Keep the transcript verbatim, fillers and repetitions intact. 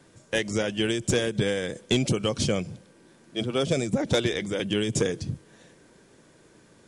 exaggerated uh, introduction. The introduction is actually exaggerated.